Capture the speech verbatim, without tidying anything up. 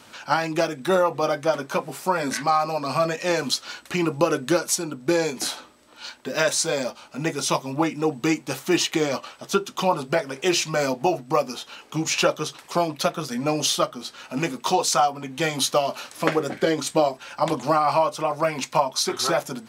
I ain't got a girl, but I got a couple friends. Mine on a hundred M's, peanut butter guts in the bins. The S L, a nigga talking weight, no bait, the fish scale. I took the corners back like Ishmael, both brothers. Gooch chuckers, chrome tuckers, they known suckers. A nigga courtside when the game start, from where the thing spark. I'ma grind hard till I range park, six uh-huh. after the